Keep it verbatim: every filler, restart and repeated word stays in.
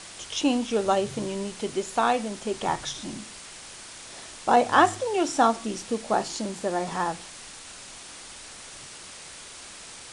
to change your life, and you need to decide and take action. By asking yourself these two questions that I have,